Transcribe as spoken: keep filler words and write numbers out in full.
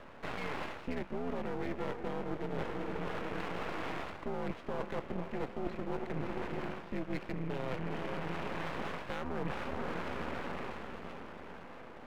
Get going on our way back down. We're gonna go and stock up and get a closer look and see if we can uh, hammer them.